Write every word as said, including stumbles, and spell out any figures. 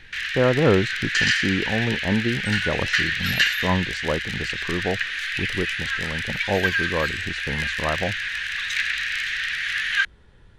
There are those who can see only envy and jealousy in that strong dislike and disapproval with which Mister Lincoln always regarded his famous rival.